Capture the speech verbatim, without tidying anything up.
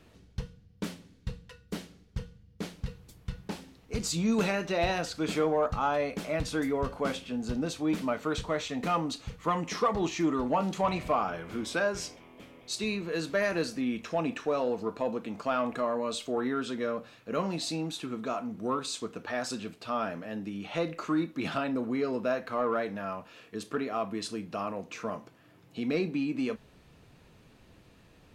It's You Had to Ask, the show where I answer your questions. And this week, my first question comes from Troubleshooter one twenty-five, who says, Steve, as bad as the twenty twelve Republican clown car was four years ago, it only seems to have gotten worse with the passage of time, and the head creep behind the wheel of that car right now is pretty obviously Donald Trump. He may be the